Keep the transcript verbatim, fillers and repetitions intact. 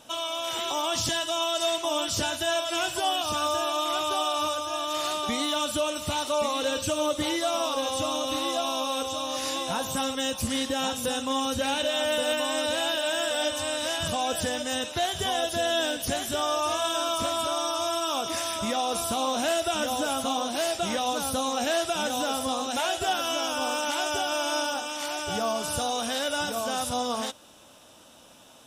عاشقان و منشزب نزار بیا ذوالفقار تو بیار قسمت میدم به مادرت خاتمه بده به انتظار یا صاحب الزمان یا صاحب الزمان مدد یا صاحب الزمان